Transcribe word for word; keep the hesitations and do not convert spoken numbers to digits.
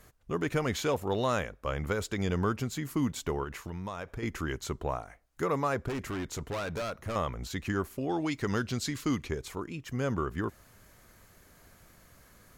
They're becoming self-reliant by investing in emergency food storage from My Patriot Supply. Go to my patriot supply dot com and secure four-week emergency food kits for each member of your